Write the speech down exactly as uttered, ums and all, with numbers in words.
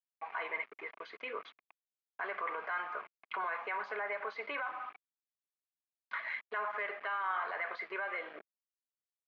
hay beneficios positivos, ¿vale? Por lo tanto, como decíamos en la diapositiva, la oferta, la diapositiva del,